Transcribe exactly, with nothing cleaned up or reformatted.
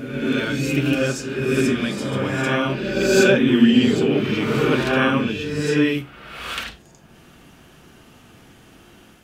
know, stickiness as it makes its way down. It's certainly reusable because you can put it down, as you can see.